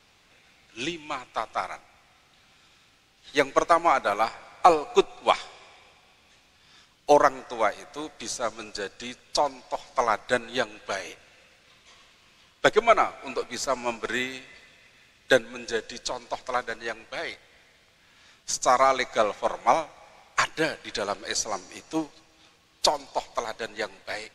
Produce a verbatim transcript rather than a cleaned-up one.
Lima tataran. Yang pertama adalah al-qudwah. Orang tua itu bisa menjadi contoh teladan yang baik. Bagaimana untuk bisa memberi dan menjadi contoh teladan yang baik? Secara legal formal ada di dalam Islam itu contoh teladan yang baik.